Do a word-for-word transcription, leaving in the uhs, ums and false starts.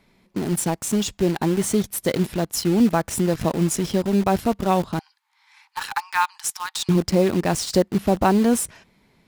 In Sachsen spüren angesichts der Inflation wachsende Verunsicherung bei Verbrauchern. Nach Angaben des Deutschen Hotel- und Gaststättenverbandes